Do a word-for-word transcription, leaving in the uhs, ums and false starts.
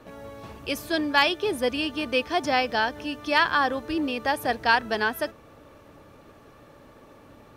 इस सुनवाई के जरिए ये देखा जाएगा कि क्या आरोपी नेता सरकार बना सकते